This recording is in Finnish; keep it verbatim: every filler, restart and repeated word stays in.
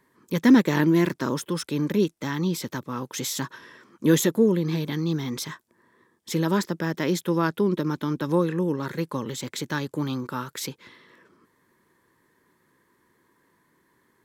Ja tämäkään vertaus tuskin riittää niissä tapauksissa, joissa kuulin heidän nimensä, sillä vastapäätä istuvaa tuntematonta voi luulla rikolliseksi tai kuninkaaksi.